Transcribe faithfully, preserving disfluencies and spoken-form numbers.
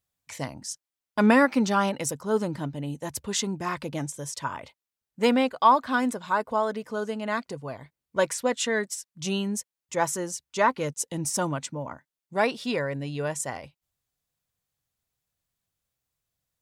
things. American Giant is a clothing company that's pushing back against this tide. They make all kinds of high-quality clothing and activewear, like sweatshirts, jeans, dresses, jackets, and so much more, right here in the U S A.